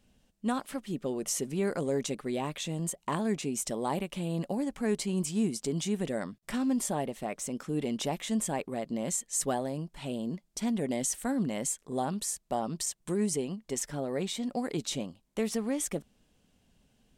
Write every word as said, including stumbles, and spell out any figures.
Not for people with severe allergic reactions, allergies to lidocaine, or the proteins used in Juvederm. Common side effects include injection site redness, swelling, pain, tenderness, firmness, lumps, bumps, bruising, discoloration, or itching. There's a risk of